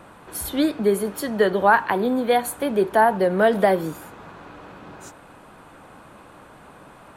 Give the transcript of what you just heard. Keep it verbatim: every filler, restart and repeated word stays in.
Suit des études de droit à l'Université d'État de Moldavie.